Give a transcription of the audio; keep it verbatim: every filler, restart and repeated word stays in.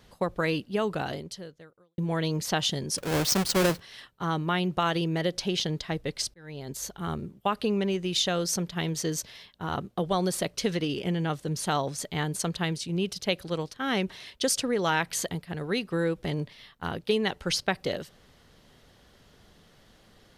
incorporate yoga into their early morning sessions or some sort of uh, mind-body meditation type experience. Um, walking many of these shows sometimes is um, a wellness activity in and of themselves, and sometimes you need to take a little time just to relax and kind of regroup and uh, gain that perspective.